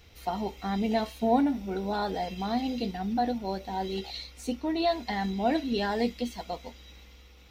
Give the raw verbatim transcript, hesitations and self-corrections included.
ފަހު އާމިނާ ފޯނު ހުޅުވާލައި މާހިންގެ ނަންބަރު ހޯދާލީ ސިކުޑިއަށް އައި މޮޅު ހިޔާލެއްގެ ސަބަބުން